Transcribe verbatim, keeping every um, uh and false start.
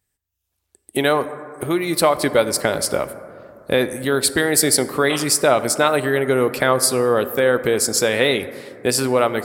You know, who do you talk to about this kind of stuff? Uh, you're experiencing some crazy stuff. It's not like you're going to go to a counselor or a therapist and say, hey, this is what I'm